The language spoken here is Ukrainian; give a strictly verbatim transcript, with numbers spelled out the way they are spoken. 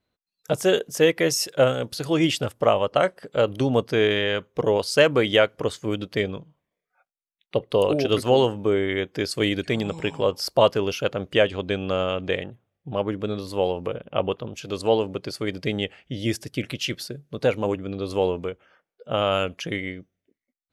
А це це якась е, психологічна вправа, так? Е, Думати про себе як про свою дитину. Тобто, О, чи прикольно. дозволив би ти своїй дитині, наприклад, спати лише там п'ять годин на день? Мабуть, би не дозволив би. Або там, чи дозволив би ти своїй дитині їсти тільки чіпси? Ну, теж, мабуть, би не дозволив би. А, чи